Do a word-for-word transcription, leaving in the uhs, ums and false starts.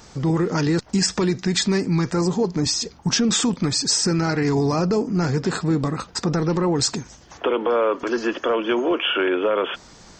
Добры, але і з палітычнай мэтазгоднасці. У чым сутнасць сцэнарыя ўладаў на гэтых выбарах? Спадар Дабравольскі. Трэба глядзець праўдзе ў вочы. Зараз